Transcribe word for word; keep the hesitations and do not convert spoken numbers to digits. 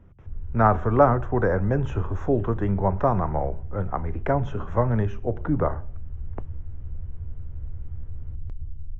Naar verluidt worden er mensen gefolterd in Guantanamo, een Amerikaanse gevangenis op Cuba.